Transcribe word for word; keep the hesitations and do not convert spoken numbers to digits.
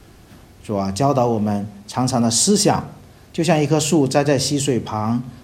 主啊，教导我们常常的思想，就像一棵树栽在溪水旁，